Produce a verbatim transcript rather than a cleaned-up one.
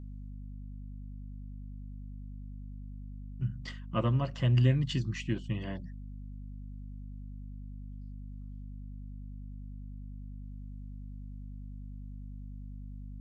Hı. Adamlar kendilerini çizmiş diyorsun yani.